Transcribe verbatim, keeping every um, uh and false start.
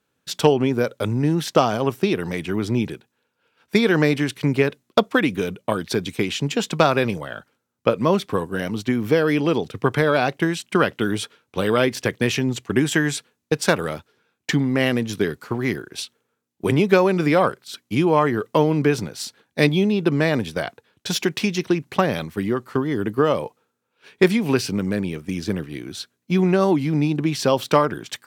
told me that a new style of theater major was needed. Theater majors can get a pretty good arts education just about anywhere, but most programs do very little to prepare actors, directors, playwrights, technicians, producers, et cetera to manage their careers. When you go into the arts, you are your own business, and you need to manage that to strategically plan for your career to grow. If you've listened to many of these interviews, you know you need to be self-starters to